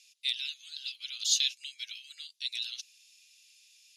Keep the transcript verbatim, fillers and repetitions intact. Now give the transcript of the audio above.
El álbum logró ser número uno en el Australian.